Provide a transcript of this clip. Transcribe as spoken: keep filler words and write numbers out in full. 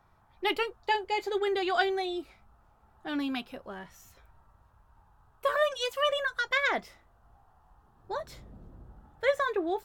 No, don't don't go to the window. You'll only only make it worse. Darling, it's really not that bad. What? Those aren't dwarves.